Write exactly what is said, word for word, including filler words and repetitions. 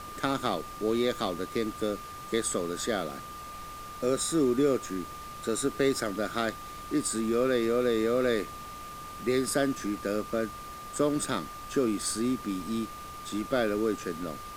他好我也好的天歌给守了下来。而四五六局则是非常的嗨，一直游垒游垒游垒，连三局得分，中场就以十一比一击败了味全龙。